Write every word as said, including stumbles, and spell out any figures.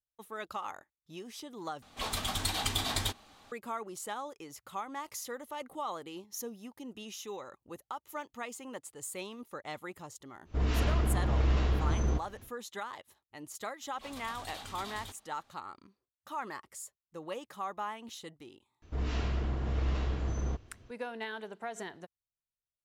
For a car, you should love it. Every car we sell is CarMax certified quality, so you can be sure with upfront pricing that's the same for every customer. So don't settle. Find love at first drive and start shopping now at CarMax dot com. CarMax, the way car buying should be. We go now to the president.